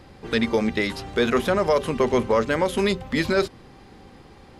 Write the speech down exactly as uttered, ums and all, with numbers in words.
կոմիտեից։ Պետրոսյանը վաթսուն տոկոս բաժնեմաս ունի, բիզնես